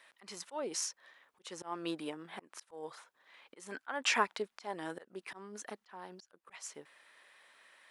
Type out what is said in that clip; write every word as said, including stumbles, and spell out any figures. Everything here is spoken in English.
and his voice, which is our medium henceforth, is an unattractive tenor that becomes at times aggressive.